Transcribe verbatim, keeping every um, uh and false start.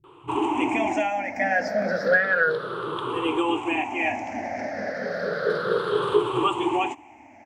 He comes out and he kind of swings his ladder, and he goes back in. Must be watching.